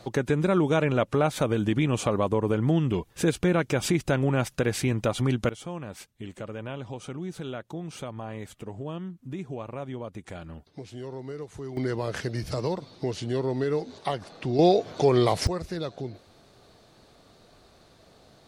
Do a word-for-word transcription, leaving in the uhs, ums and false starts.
que tendrá lugar en la Plaza del Divino Salvador del Mundo. Se espera que asistan unas trescientas mil personas. El cardenal José Luis Lacunza Maestro Juan dijo a Radio Vaticano: Monseñor Romero fue un evangelizador. Monseñor Romero actuó con la fuerza y la